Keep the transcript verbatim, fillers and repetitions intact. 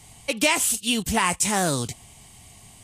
I guess you plateaued.